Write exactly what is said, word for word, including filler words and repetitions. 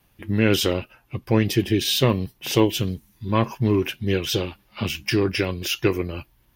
Mirza appointed his son Sultan Mahmud Mirza as Jurjan's governor.